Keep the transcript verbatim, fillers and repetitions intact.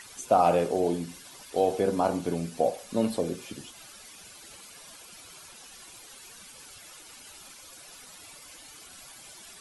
stare o, o fermarmi per un po'. Non so se ci riuscirò.